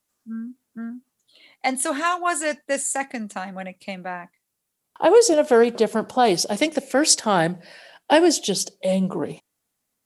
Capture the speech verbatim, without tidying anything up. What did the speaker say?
Mm, mm. And so how was it this second time when it came back? I was in a very different place. I think the first time I was just angry.